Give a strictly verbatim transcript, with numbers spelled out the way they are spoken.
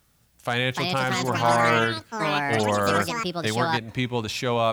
financial, financial times, times were hard, hard or, or they weren't getting people to show up.